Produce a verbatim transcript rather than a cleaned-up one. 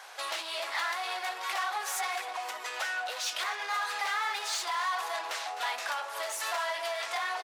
Wie in einem Karussell, ich kann noch gar nicht schlafen, mein Kopf ist voll Gedanken.